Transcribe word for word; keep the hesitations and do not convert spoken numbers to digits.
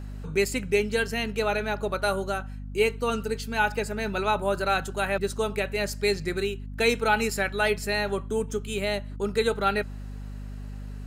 Basic dangers हैं इनके बारे में आपको पता होगा। एक तो अंतरिक्ष में आज के समय मलबा बहुत ज्यादा आ चुका है, जिसको हम कहते हैं स्पेस डिब्री। कई पुरानी सैटेलाइट्स हैं वो टूट चुकी हैं, उनके जो पुराने